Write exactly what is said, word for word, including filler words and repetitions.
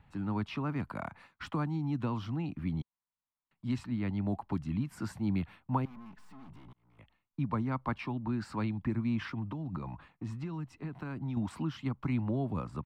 человека, что они не должны винить, если я не мог поделиться с ними моими сведениями, ибо я почел бы своим первейшим долгом сделать это, не услышь я прямого